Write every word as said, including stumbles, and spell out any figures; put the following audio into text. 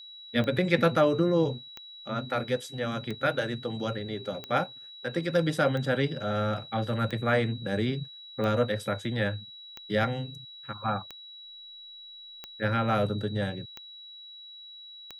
Yang penting kita tahu dulu uh, target senyawa kita dari tumbuhan ini itu apa. Nanti kita bisa mencari uh, alternatif lain dari pelarut ekstraksinya yang halal, yang halal tentunya gitu.